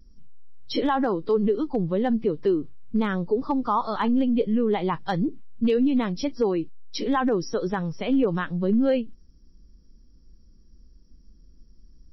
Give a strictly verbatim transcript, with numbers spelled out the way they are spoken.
Chữ lao đầu tôn nữ cùng với Lâm tiểu tử, nàng cũng không có ở Anh Linh Điện lưu lại lạc ấn, nếu như nàng chết rồi, chữ lao đầu sợ rằng sẽ liều mạng với ngươi.